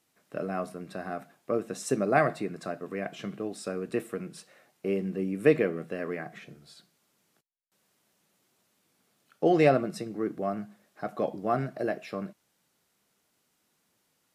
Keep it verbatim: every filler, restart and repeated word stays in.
that allows them to have both a similarity in the type of reaction but also a difference in the vigour of their reactions. All the elements in group one have got one electron